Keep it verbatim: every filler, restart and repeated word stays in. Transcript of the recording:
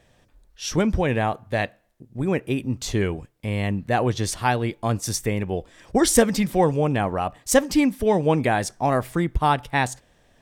Schwinn pointed out that we went eight and two, and that was just highly unsustainable. We're seventeen four and one now, Rob. seventeen four and one, guys, on our free podcast.